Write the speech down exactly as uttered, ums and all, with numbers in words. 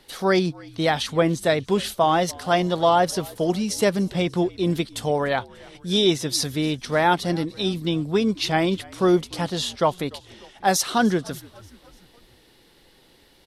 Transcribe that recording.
Three, the Ash Wednesday bushfires claimed the lives of forty-seven people in Victoria. Years of severe drought and an evening wind change proved catastrophic, as hundreds of